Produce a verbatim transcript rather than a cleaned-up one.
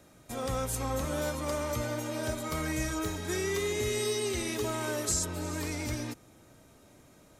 Forever and ever you'll be my spring.